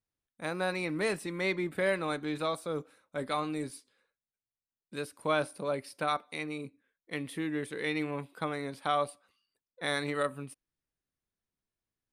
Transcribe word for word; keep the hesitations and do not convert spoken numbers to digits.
And then he admits he may be paranoid, but he's also like on these this quest to like stop any intruders or anyone coming in his house. And he references